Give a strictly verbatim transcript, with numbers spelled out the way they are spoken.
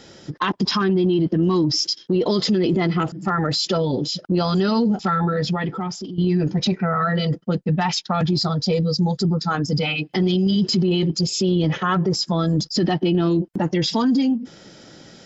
at the time they need it the most, we ultimately then have farmers stalled. We all know farmers right across the E U, in particular Ireland, put the best produce on tables multiple times a day, and they need to be able to see and have this fund so that they know that there's funding.